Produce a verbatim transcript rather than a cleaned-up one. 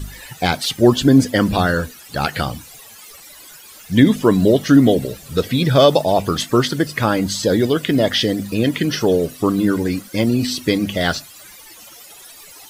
at sportsmans empire dot com. New from Moultrie Mobile, the Feed Hub offers first-of-its-kind cellular connection and control for nearly any spin cast.